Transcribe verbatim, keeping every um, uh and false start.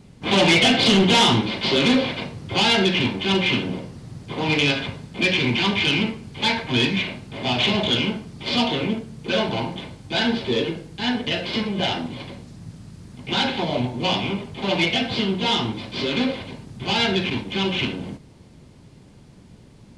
For the Epsom Downs service via Mitcham Junction. Calling at Mitcham Junction, Hackbridge, Barshorton, Sutton, Belmont, Banstead and Epsom Downs. Platform one for the Epsom Downs service via Mitcham Junction.